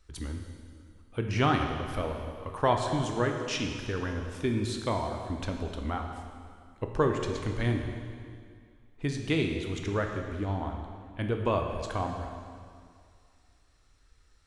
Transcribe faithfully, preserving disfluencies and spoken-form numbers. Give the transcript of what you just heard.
A giant of a fellow, across whose right cheek there ran a thin scar from temple to mouth, approached his companion. His gaze was directed beyond and above his comrade.